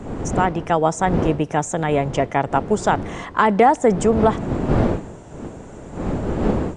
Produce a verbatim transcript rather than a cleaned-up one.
di kawasan G B K Senayan, Jakarta Pusat. Ada sejumlah